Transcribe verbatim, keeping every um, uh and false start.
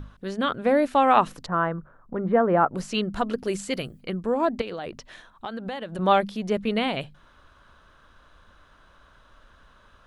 It was not very far off the time when Jelliot was seen publicly sitting, in broad daylight, on the bed of the Marquis d'Épinay.